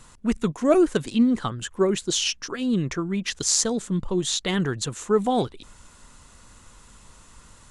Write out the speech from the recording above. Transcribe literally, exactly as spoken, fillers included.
With the growth of incomes grows the strain to reach the self-imposed standards of frivolity.